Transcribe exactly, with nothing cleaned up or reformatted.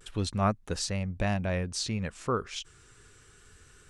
This was not the same band I had seen at first.